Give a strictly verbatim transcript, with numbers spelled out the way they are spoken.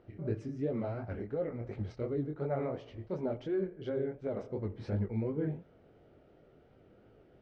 Decyzja ma rygor natychmiastowej wykonalności. To znaczy, że zaraz po podpisaniu umowy